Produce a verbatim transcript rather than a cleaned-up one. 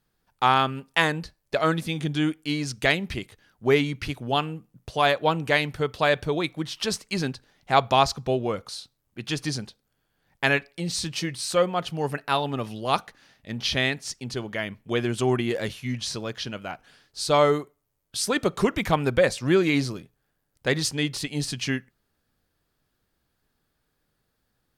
Um, and the only thing you can do is game pick, where you pick one player, one game per player per week, which just isn't how basketball works. It just isn't. And it institutes so much more of an element of luck and chance into a game where there's already a huge selection of that. So Sleeper could become the best really easily. They just need to institute